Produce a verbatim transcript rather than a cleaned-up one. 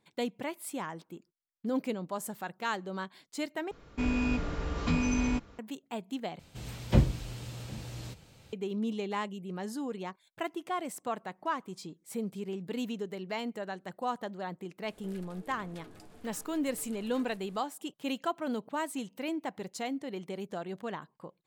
dai prezzi alti. Non che non possa far caldo, ma certamente è diverso dei mille laghi di Masuria, praticare sport acquatici, sentire il brivido del vento ad alta quota durante il trekking in montagna, nascondersi nell'ombra dei boschi che ricoprono quasi il trenta per cento del territorio polacco.